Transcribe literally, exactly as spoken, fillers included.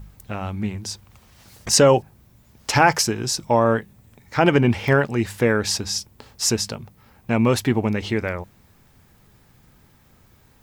uh, means. So taxes are kind of an inherently fair sy- system. Now, most people, when they hear that,